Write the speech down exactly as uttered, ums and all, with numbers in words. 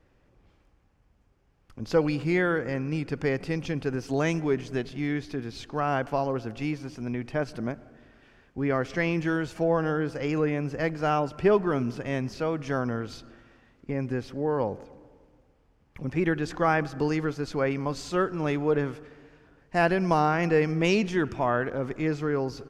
And so we hear and need to pay attention to this language that's used to describe followers of Jesus in the New Testament. We are strangers, foreigners, aliens, exiles, pilgrims, and sojourners in this world. When Peter describes believers this way, he most certainly would have had in mind a major part of Israel's